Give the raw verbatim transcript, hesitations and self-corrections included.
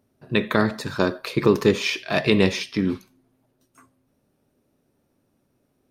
na gcairteacha cigialtais a ionaisciú.